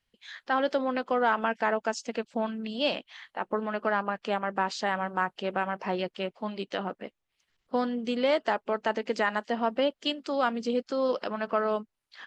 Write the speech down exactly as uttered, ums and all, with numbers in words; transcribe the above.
তাহলে তো মনে করো আমার কারো কাছ থেকে ফোন নিয়ে তারপর মনে করো আমাকে আমার বাসায় আমার মাকে বা আমার ভাইয়াকে ফোন দিতে হবে। ফোন দিলে তারপর তাদেরকে জানাতে হবে, কিন্তু আমি যেহেতু মনে করো